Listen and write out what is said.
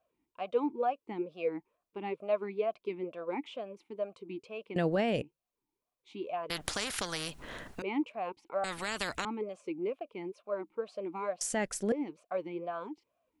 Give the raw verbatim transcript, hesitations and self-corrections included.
I don't like them here, but I've never yet given directions for them to be taken away," she added playfully. "Man-traps are of rather ominous significance where a person of our sex lives, are they not?"